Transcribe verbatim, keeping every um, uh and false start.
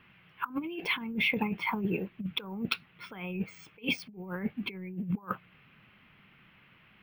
How many times should I tell you, don't play Space War during work?